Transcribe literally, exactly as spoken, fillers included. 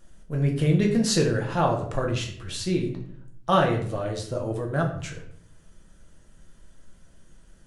When we came to consider how the party should proceed, I advised the over-mountain trip.